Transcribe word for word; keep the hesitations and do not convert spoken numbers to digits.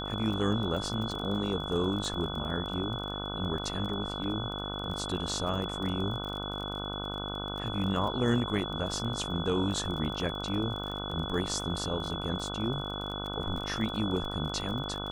Have you learned lessons only of those who admired you and were tender with you and stood aside for you? Have you not learned great lessons from those who reject you and brace themselves against you, or who treat you with contempt